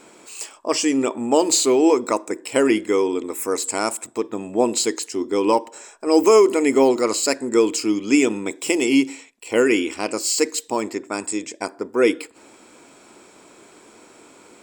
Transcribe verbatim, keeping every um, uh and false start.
Oisin Monsell got the Kerry goal in the first half to put them one six to a goal up, and although Donegal got a second goal through Liam McKinney, Kerry had a six-point advantage at the break.